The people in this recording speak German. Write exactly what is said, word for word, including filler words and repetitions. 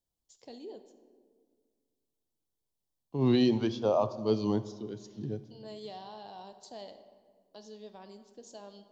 Eskaliert? Wie, in welcher Art und Weise meinst du eskaliert? Na ja, er hat sei also wir waren insgesamt